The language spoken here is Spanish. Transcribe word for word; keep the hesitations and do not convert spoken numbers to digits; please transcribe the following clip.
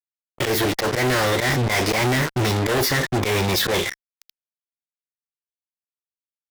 Resultó ganadora Dayana Mendoza de Venezuela.